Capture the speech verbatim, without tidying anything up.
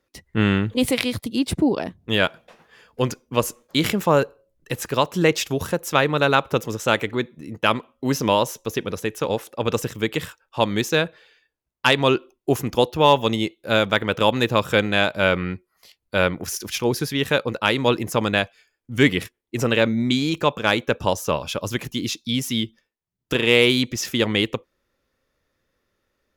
mm. sich richtig einspuren. Ja. Und was ich im Fall jetzt gerade letzte Woche zweimal erlebt habe, muss ich sagen, gut, in diesem Ausmaß passiert mir das nicht so oft, aber dass ich wirklich haben müssen, einmal auf dem Trottoir, wo ich äh, wegen einem Tram nicht können, ähm, ähm, auf, auf die Strasse ausweichen und einmal in so einem, wirklich, in so einer mega breiten Passage. Also wirklich, die ist easy drei bis vier Meter